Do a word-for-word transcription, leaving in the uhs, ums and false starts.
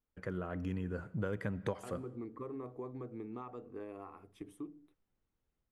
كان اللي على الجنيه ده ده كان تحفة. اجمد من كرنك واجمد من معبد آه، حتشبسوت.